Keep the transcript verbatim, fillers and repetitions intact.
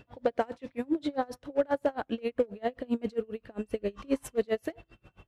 आपको बता चुकी हूँ, मुझे आज थोड़ा सा लेट हो गया है, कहीं मैं ज़रूरी काम से गई थी, इस वजह से